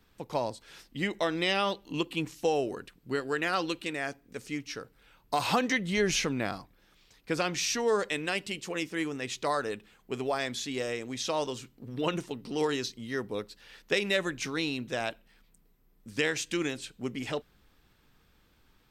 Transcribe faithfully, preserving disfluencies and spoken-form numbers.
calls. You are now looking forward. We're, we're now looking at the future. A hundred years from now, because I'm sure in nineteen twenty-three when they started with the Y M C A and we saw those wonderful, glorious yearbooks, they never dreamed that their students would be helped.